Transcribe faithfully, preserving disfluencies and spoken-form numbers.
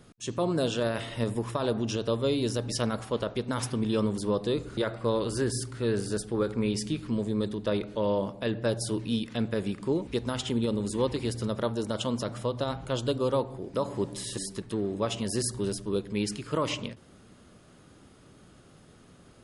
Przypomnę, że w uchwale budżetowej jest zapisana kwota piętnaście milionów złotych jako zysk ze spółek miejskich. Mówimy tutaj o el pe ce u i em pe wiku. piętnaście milionów złotych jest to naprawdę znacząca kwota. Każdego roku dochód z tytułu właśnie zysku ze spółek miejskich rośnie.